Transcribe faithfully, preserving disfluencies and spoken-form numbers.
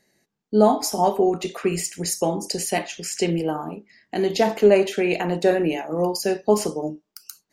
Loss of or decreased response to sexual stimuli and ejaculatory anhedonia are also possible.